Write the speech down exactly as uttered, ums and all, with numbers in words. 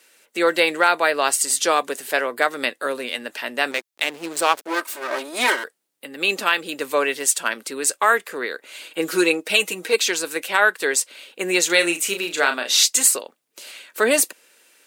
The ordained rabbi lost his job with the federal government early in the pandemic, and he was off work for a year. In the meantime, he devoted his time to his art career, including painting pictures of the characters in the Israeli T V drama Shtisel. For his